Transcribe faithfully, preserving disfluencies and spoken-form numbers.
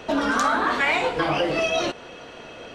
Đấy.